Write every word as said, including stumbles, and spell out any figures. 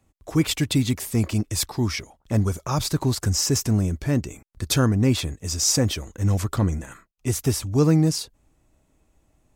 Quick strategic thinking is crucial, and with obstacles consistently impending, determination is essential in overcoming them. It's this willingness